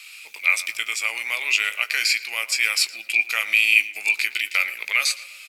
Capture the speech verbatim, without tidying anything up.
Lebo nás by teda zaujímalo, že aká je situácia s útulkami vo Veľkej Británii, lebo nás